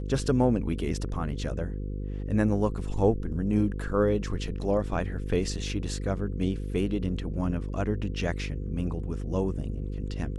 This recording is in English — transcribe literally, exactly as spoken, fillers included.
Just a moment we gazed upon each other, and then the look of hope and renewed courage which had glorified her face as she discovered me faded into one of utter dejection mingled with loathing and contempt.